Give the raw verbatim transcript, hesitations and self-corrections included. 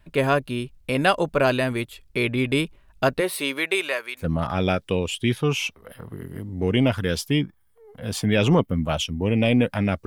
ਕਿਹਾ ਕਿ ਇਨ੍ਹਾਂ ਉਪਰਾਲਿਆਂ ਵਿੱਚ ਏ ਡੀ ਡੀ ਅਤੇ ਸੀ β D Levy. Αλλά το στήθος μπορεί να χρειαστεί συνδυασμό επεμβάσεων. Μπορεί να είναι ανα